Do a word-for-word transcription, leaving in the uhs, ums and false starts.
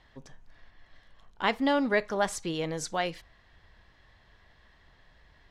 I've known Rick Gillespie and his wife